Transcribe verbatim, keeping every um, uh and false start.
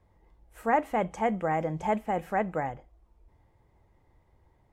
Fred fed Ted bread and Ted fed Fred bread.